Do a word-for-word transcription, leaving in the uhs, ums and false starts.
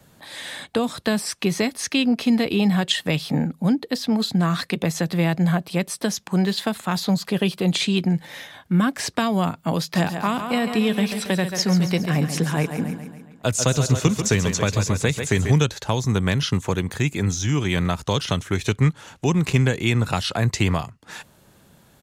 Doch das Gesetz gegen Kinderehen hat Schwächen und es muss nachgebessert werden, hat jetzt das Bundesverfassungsgericht entschieden. Max Bauer aus der A R D-Rechtsredaktion mit den Einzelheiten. Als zweitausendfünfzehn und zweitausendsechzehn Hunderttausende Menschen vor dem Krieg in Syrien nach Deutschland flüchteten, wurden Kinderehen rasch ein Thema.